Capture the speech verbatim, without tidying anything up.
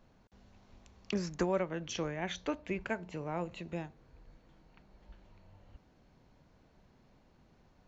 здорово джой а что ты как дела у тебя